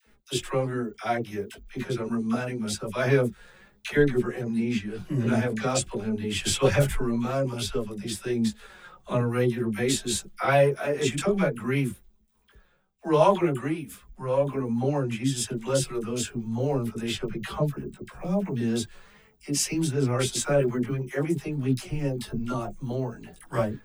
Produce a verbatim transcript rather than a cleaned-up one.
the stronger I get, because I'm reminding myself I have caregiver amnesia mm-hmm. and I have gospel amnesia, so I have to remind myself of these things on a regular basis. I, I as you talk about grief, we're all going to grieve. We're all going to mourn. Jesus said, blessed are those who mourn, for they shall be comforted. The problem is, it seems as our society, we're doing everything we can to not mourn. Right.